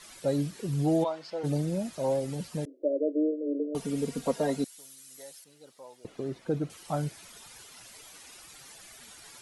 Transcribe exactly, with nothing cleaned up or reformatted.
भाई वो आंसर नहीं है और मैं इसमें ज़्यादा देर नहीं लूँगा क्योंकि मेरे को पता है कि तुम गैस नहीं कर पाओगे। तो इसका जो आंसर